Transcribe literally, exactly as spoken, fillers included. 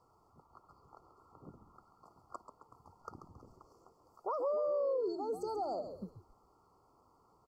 Woohoo! You guys did it!